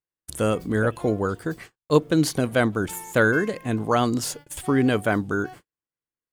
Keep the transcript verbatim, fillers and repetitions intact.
The Miracle Worker opens November third and runs through November